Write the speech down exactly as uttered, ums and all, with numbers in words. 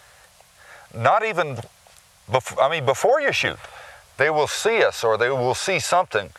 Not even, bef- I mean, before you shoot. They will see us or they will see something